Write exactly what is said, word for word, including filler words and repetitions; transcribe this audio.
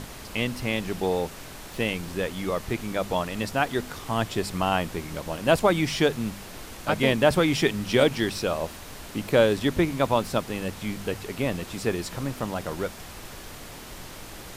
intangible things that you are picking up on, and it's not your conscious mind picking up on it. And that's why you shouldn't, again, that's why you shouldn't judge yourself, because you're picking up on something that you, that again, that you said is coming from like a rip.